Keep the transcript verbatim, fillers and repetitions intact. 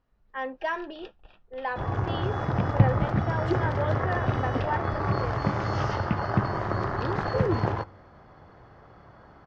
En canvi, l'absis presenta una volta de quart d'esquer.